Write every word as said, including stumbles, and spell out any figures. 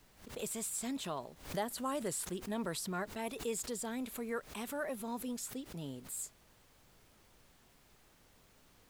It's essential. That's why the Sleep Number Smart Bed is designed for your ever-evolving sleep needs.